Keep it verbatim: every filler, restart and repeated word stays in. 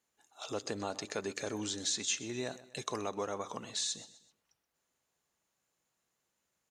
alla tematica dei Carusi in Sicilia e collaborava con essi.